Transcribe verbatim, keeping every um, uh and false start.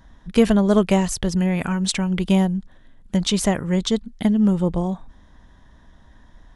given a little gasp as Mary Armstrong began. Then she sat rigid and immovable.